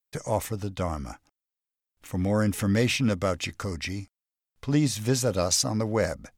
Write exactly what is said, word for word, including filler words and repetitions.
to offer the Dharma. For more information about Jikoji, please visit us on the web